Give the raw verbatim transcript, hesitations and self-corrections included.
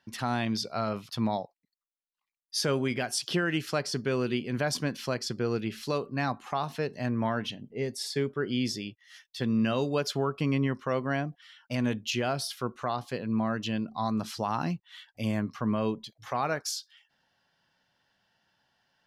times of tumult. So we got security flexibility, investment flexibility, float, now profit and margin. It's super easy to know what's working in your program and adjust for profit and margin on the fly and promote products